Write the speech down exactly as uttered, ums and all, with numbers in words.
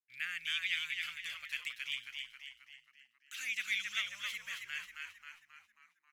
หน้านี้ก็ยังทำตัวปกติดีใครจะไปรู้เราว่าคิดแบบนั้น